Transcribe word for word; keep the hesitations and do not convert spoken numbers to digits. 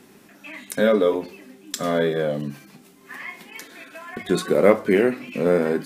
Hello, I um, just got up here. Uh,